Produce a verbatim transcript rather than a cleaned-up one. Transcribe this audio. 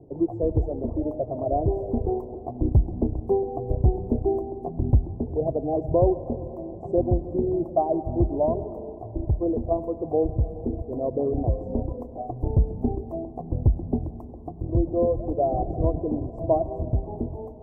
A good service on the beauty catamarans. We have a nice boat, seventy-five foot long, really comfortable, you know, very nice. We go to the snorkeling spot.